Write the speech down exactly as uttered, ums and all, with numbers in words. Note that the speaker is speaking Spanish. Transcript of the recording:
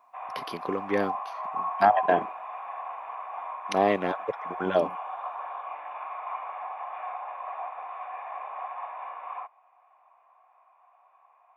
Que aquí en Colombia, nada de nada, nada de nada por ningún lado.